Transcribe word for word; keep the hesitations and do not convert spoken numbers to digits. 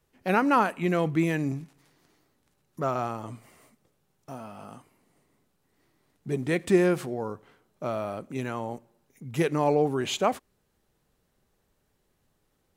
And I'm not, you know, being uh, uh, vindictive or, uh, you know, getting all over his stuff.